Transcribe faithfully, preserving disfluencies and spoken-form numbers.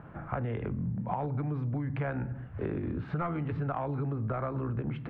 hani algımız buyken e, sınav öncesinde algımız daralır demiştik.